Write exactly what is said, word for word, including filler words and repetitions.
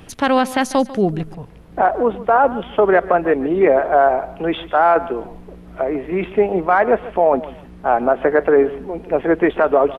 para o acesso ao público? Ah, os dados sobre a pandemia ah, no Estado ah, existem em várias fontes. Ah, na, Secretaria, na Secretaria Estadual de